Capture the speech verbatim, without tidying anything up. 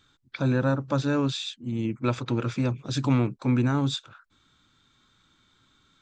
acelerar paseos y la fotografía, así como combinados.